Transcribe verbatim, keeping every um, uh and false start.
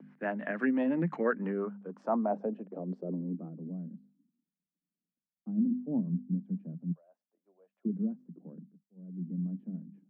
Then every man in the court knew that some message had come suddenly by the wires. I am informed, Mister Chaffanbrass, that you wish to address the court before I begin my charge.